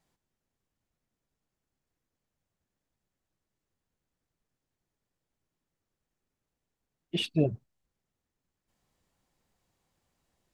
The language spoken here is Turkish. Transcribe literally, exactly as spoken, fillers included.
İşte